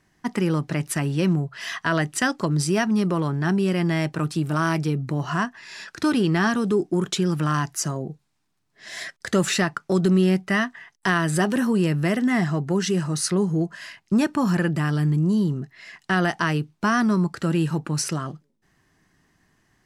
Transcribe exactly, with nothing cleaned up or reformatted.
Patrilo predsa jemu, ale celkom zjavne bolo namierené proti vláde Boha, ktorý národu určil vládcov. Kto však odmieta a zavrhuje verného Božieho sluhu, nepohrdá len ním, ale aj Pánom, ktorý ho poslal.